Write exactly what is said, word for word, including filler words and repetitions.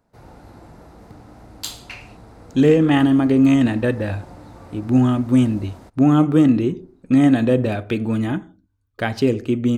Lee mene ma ginen adada i bunga bwindi bunga bwindi nen adada pi gunya kacel ki bim.